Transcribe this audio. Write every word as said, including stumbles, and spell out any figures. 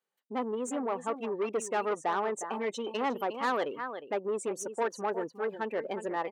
Magnesium will help you rediscover balance, energy, and vitality. Magnesium supports more than three hundred enzymatic